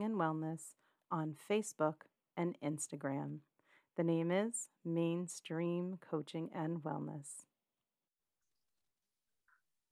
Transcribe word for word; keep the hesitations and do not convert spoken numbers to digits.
and Wellness on Facebook and Instagram. The name is Mainstream Coaching and Wellness.